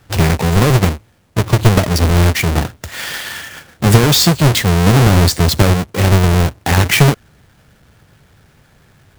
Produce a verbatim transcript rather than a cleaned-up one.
mechanical loading. The clicking buttons on the action bar. They're seeking to minimize this by adding more action